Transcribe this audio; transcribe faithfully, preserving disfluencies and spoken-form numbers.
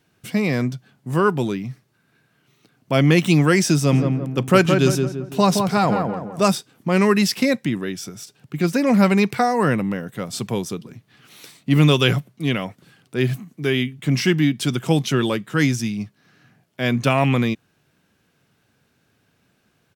hand verbally by making racism the prejudice plus power. Thus, minorities can't be racist because they don't have any power in America, supposedly. Even though they, you know, they they contribute to the culture like crazy and dominate.